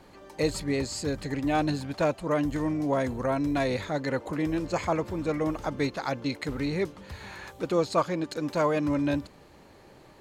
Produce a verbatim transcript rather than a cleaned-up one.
ኤስ ቢ ኤስ ትግርኛን ህዝብታት ውራንጅሩን ዋይ ውራን ናይ ሃገረ ኩሊንን ዝሓለፉን ዘለውን ዓበይቲ ዓዲ ክብሪ ይህብ ብተወሳኺ ንጥንታውያን ወነንቲ